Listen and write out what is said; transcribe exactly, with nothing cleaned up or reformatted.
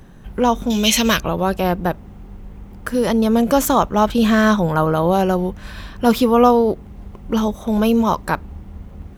เราคงไม่สมัครแล้วว่าแกแบบคืออันนี้มันก็สอบรอบที่ห้าของเราแล้วว่าเราเราคิดว่าเราเราคงไม่เหมาะกับ